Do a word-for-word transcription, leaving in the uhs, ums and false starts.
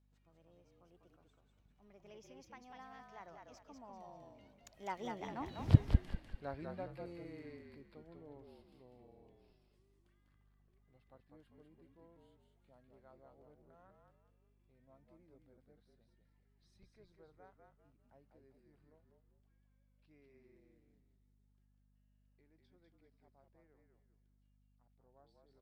Poderes políticos. Hombre, Televisión Española, claro, es como la guinda, ¿no? La guinda que, que todos los, los, los partidos políticos que han llegado a gobernar eh, no han querido perderse. Sí que es verdad, y hay que decirlo, que el hecho de que Zapatero aprobase lo